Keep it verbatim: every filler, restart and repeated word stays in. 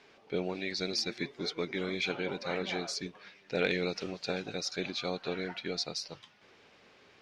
به عنوان یک زن سفیدپوست با گرایش غیر تراجنسی در ایالات متحده از خیلی جهات دارای امتیاز هستم